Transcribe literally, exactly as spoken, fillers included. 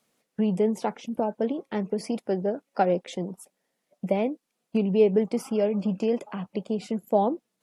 read the instruction properly and proceed with the corrections. Then you'll be able to see your detailed application form